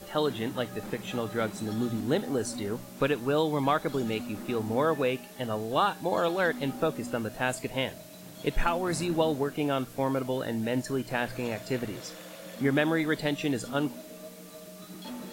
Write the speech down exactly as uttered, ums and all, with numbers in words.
intelligent like the fictional drugs in the movie Limitless do, but it will remarkably make you feel more awake and a lot more alert and focused on the task at hand. It powers you while working on formidable and mentally tasking activities. Your memory retention is un-